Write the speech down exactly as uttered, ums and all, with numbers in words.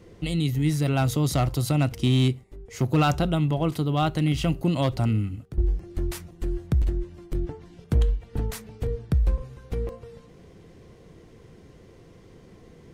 in Switzerland soo saarto sanadkii shukulaato dhan boqol toddobaatan iyo shan kun oo tan.